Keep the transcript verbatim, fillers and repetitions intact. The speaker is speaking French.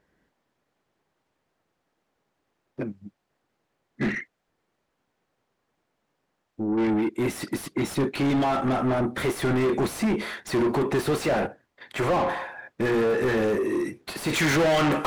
Oui, oui. Et, c- et ce qui m'a m'a- m'a impressionné aussi, c'est le côté social. Tu vois, euh, euh, si tu joues en